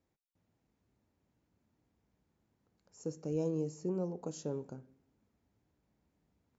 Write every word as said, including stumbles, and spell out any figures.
состояние сына лукашенко